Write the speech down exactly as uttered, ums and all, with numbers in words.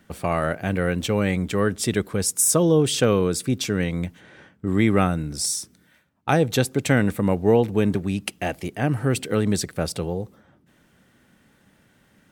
so far and are enjoying George Cedarquist's solo shows featuring reruns. I have just returned from a whirlwind week at the Amherst Early Music Festival.